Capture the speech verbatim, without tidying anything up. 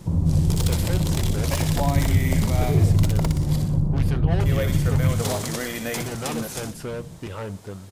Defensive. Why you? Uh, With an audience, you're waiting to reveal the one you really need. And another sensor behind them.